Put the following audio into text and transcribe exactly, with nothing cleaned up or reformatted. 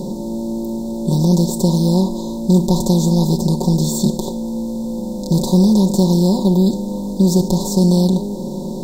Le monde extérieur, nous le partageons avec nos condisciples. Notre monde intérieur, lui, nous est personnel.